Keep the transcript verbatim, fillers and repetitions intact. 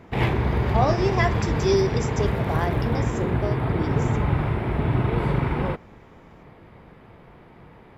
All you have to do is take part in a simple quiz.